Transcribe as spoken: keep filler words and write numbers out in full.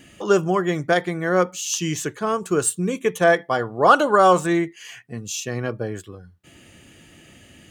Liv Morgan backing her up, she succumbed to a sneak attack by Ronda Rousey and Shayna Baszler.